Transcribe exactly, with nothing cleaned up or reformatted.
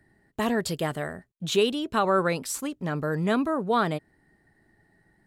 better together. J D Power ranks Sleep Number number one.